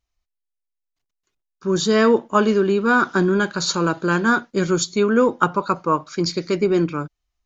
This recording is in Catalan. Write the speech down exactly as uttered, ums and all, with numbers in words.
Poseu oli d'oliva en una cassola plana i rostiu-lo a poc a poc fins que quedi ben ros.